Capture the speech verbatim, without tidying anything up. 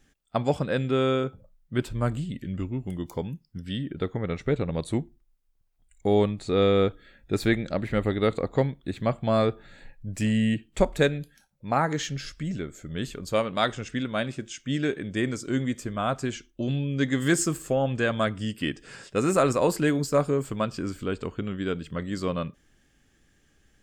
am Wochenende mit Magie in Berührung gekommen. Wie? Da kommen wir dann später nochmal zu. Und äh, deswegen habe ich mir einfach gedacht, ach komm, ich mach mal die Top zehn magischen Spiele für mich. Und zwar mit magischen Spielen meine ich jetzt Spiele, in denen es irgendwie thematisch um eine gewisse Form der Magie geht. Das ist alles Auslegungssache. Für manche ist es vielleicht auch hin und wieder nicht Magie, sondern